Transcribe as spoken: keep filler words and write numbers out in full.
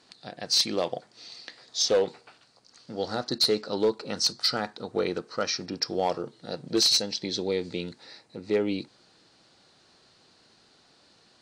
uh, at sea level. So we'll have to take a look and subtract away the pressure due to water. Uh, this essentially is a way of being a very